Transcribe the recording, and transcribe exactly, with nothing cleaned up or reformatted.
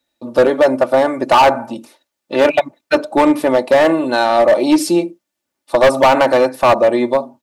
الضريبة أنت فاهم بتعدي، غير لما أنت تكون في مكان آه، رئيسي، فغصب عنك هتدفع ضريبة.